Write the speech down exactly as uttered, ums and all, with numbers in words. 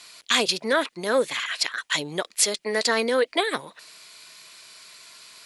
I did not know that. I'm not certain that I know it now.